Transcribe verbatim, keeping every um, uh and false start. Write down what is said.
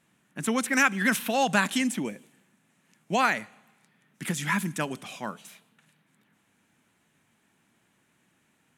And so what's gonna happen? You're gonna fall back into it. Why? Because you haven't dealt with the heart.